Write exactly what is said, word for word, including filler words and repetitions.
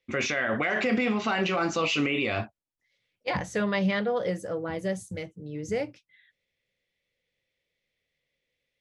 For sure. Where can people find you on social media? Yeah, so my handle is Eliza Smith Music.